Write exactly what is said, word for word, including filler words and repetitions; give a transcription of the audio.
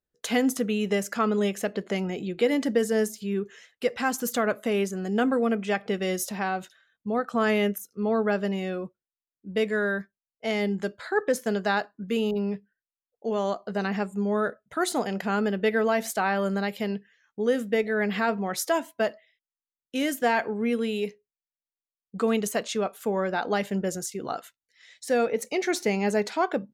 tends to be this commonly accepted thing that you get into business, you get past the startup phase, and the number one objective is to have more clients, more revenue, bigger. And the purpose then of that being, well, then I have more personal income and a bigger lifestyle, and then I can live bigger and have more stuff. But is that really going to set you up for that life and business you love? So it's interesting as I talk